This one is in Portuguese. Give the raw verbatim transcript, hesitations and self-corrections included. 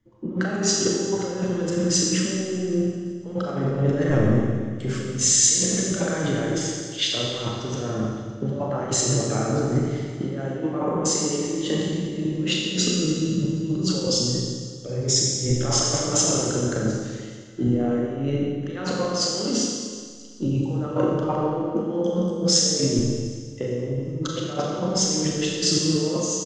Cara, esse dia eu vou voltar, mas é nesse último conclave da vida real, né? Que foi cento e trinta cardeais que estavam aptos a votar e ser votados, né? E aí o Papa para ser eleito ele tinha que ter dois terços do- dos votos, né? Para ele se passar para a Salamanca, no caso. E aí tem as votações, e quando a o Papa não consegue, é, um candidato não consegue os dois terços dos votos,